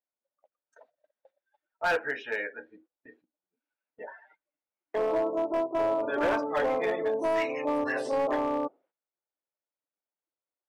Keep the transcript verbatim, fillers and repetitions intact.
I'd appreciate it if you, if you, yeah. The best part, you can't even see this.